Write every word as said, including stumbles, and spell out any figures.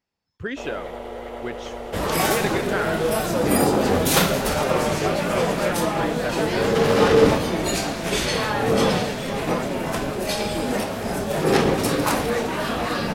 pre-show, which we had a good time.